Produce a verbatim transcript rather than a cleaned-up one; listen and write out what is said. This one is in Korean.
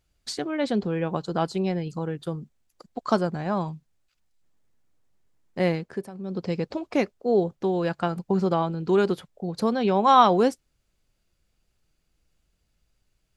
시뮬레이션 돌려가지고 나중에는 이거를 좀 극복하잖아요. 네, 그 장면도 되게 통쾌했고, 또 약간 거기서 나오는 노래도 좋고, 저는 영화 오에스티